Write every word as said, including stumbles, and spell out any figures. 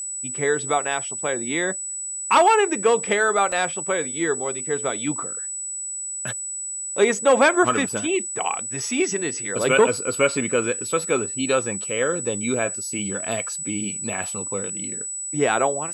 he cares about National Player of the Year. I want him to go care about National Player of the Year more than he cares about euchre. Like, it's November fifteenth, dog. The season is here. Like, especially, go... especially because especially because if he doesn't care, then you have to see your ex be National Player of the Year. Yeah, I don't want to